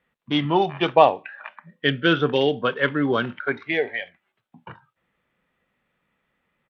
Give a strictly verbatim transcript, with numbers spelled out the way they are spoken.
He moved about, invisible, but everyone could hear him.